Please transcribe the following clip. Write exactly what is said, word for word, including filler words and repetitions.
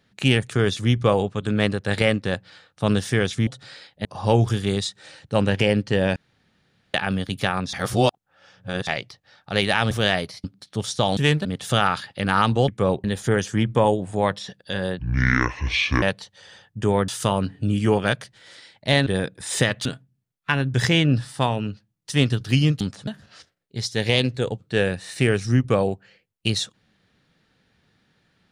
keer first repo op het moment dat de rente van de first repo hoger is dan de rente de Amerikaanse hervorming. Alleen de Amerikaanse tot stand vindt met vraag en aanbod. En de first repo wordt uh, neergezet door van New York. En de Fed aan het begin van twintig drieëntwintig is de rente op de first repo is